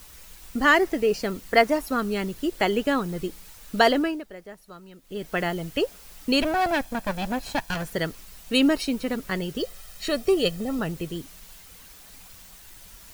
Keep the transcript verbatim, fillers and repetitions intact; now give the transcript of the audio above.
భారతదేశం ప్రజాస్వామ్యానికి తల్లిగా ఉన్నది. బలమైన ప్రజాస్వామ్యం ఏర్పడాలంటే నిర్మాణాత్మక విమర్శ అవసరం. విమర్శించడం అనేది శుద్ధి యజ్ఞం వంటిది.